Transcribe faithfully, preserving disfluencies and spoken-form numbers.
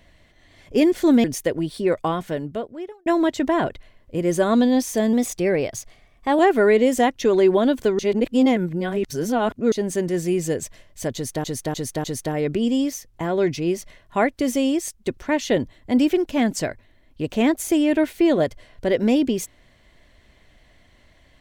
Inflammation that we hear often, but we don't know much about. It is ominous and mysterious. However, it is actually one of the conditions and diseases, such as diabetes, allergies, heart disease, depression, and even cancer. You can't see it or feel it, but it may be